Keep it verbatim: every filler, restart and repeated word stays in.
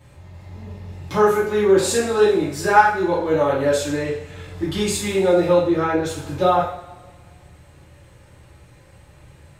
perfectly. We're simulating exactly what went on yesterday. The geese feeding on the hill behind us with the duck.